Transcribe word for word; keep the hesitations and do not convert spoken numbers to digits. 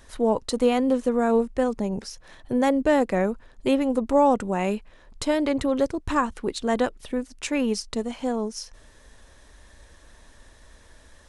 walked to the end of the row of buildings, and then Burgo, leaving the broad way, turned into a little path which led up through the trees to the hills.